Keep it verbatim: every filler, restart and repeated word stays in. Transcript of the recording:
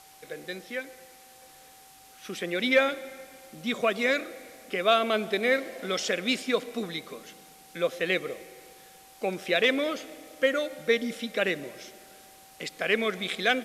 Independencia. Su señoría dijo ayer que va a mantener los servicios públicos. Lo celebro. Confiaremos, pero verificaremos. Estaremos vigilantes.